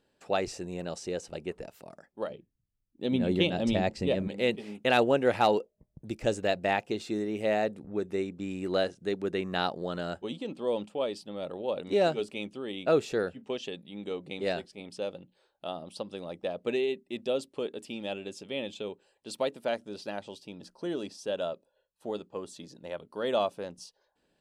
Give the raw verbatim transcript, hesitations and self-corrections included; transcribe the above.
twice in the N L C S if I get that far. Right. I mean, you know, you you're not I mean, taxing yeah, him, I mean, and can... and I wonder how, because of that back issue that he had, would they be less? They would they not want to? Well, you can throw him twice no matter what. I mean, yeah. If he goes game three. Oh, sure. If you push it, you can go game yeah. six, game seven, um, something like that. But it it does put a team at a disadvantage. So, despite the fact that this Nationals team is clearly set up for the postseason, they have a great offense.